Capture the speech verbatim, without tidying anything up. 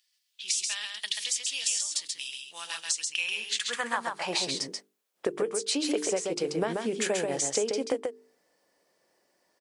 He spanked and physically assaulted me while I was engaged with another patient. The Brits' chief executive Matthew Traynor stated that the